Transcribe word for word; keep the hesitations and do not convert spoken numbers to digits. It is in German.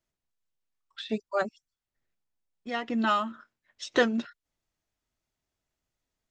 Schick euch. Ja, genau. Stimmt.